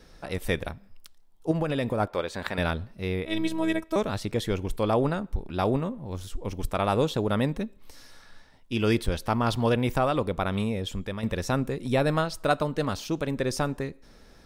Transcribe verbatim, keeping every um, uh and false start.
etcétera. Un buen elenco de actores en general. Eh, el mismo director, así que si os gustó la una, pues la uno, os, os gustará la dos seguramente. Y lo dicho, está más modernizada, lo que para mí es un tema interesante. Y además trata un tema súper interesante